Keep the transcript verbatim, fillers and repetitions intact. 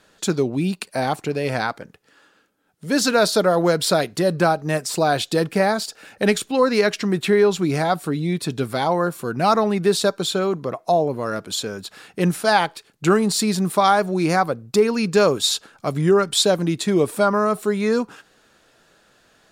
to the week after they happened. Visit us at our website, dead.net slash deadcast, and explore the extra materials we have for you to devour for not only this episode, but all of our episodes. In fact, during Season five, we have a daily dose of Europe seventy-two ephemera for you.